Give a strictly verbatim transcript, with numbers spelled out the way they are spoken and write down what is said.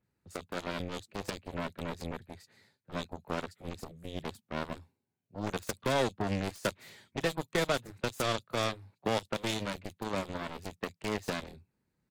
Sitten on myös kesäkin aikana esimerkiksi tällainen kuin kahdeskymmenesviides päivä Uudessa Kaupungissa. Miten kun kevät tässä alkaa kohta viimeinkin tulemaan ja sitten kesä, niin